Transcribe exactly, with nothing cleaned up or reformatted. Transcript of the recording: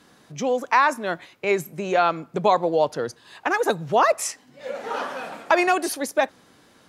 Jules Asner is the, um, the Barbara Walters. And I was like, what? I mean, no disrespect.